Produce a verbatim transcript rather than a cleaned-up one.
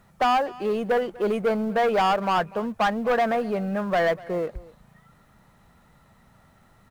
தாள் எய்தல் எளிதென்ப யார் மாட்டும் பண்புடைமை என்னும் வழக்கு.